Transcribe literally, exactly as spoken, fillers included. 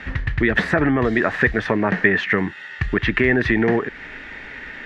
We have seven millimeter thickness on that bass drum, which again, as you know,